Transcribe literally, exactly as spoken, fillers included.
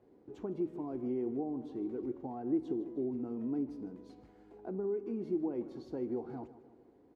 twenty-five year warranty that require little or no maintenance, and are an easy way to save your house